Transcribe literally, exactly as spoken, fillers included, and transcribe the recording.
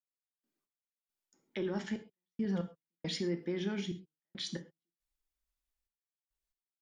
Ell va fer gràcies a la unificació de pesos i unitats de longitud.